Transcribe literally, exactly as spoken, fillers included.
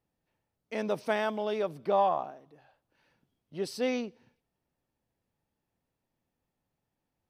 in the family of God. You see,